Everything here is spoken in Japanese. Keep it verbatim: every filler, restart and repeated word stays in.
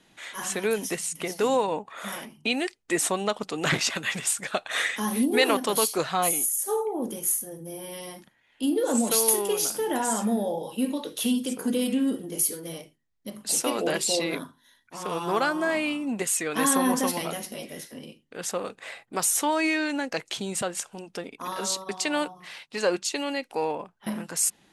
すああ、るんです確かにけ確かに。ど、はい。犬ってそんなことないじゃないですか。あ、犬目の届くはやっぱし、範囲。そうですね。犬はもうしつけそうなしたら、んです。もう言うこと聞いてくれそう。るんですよね。なんかこう結そう構お利口だし、な。そう、乗らないあんですよあ、ね、そああ、確かもそもが。に確かに確かに。そう。まあ、そういうなんか僅差です、本当に。私、うちの、ああ、実はうちの猫、はい。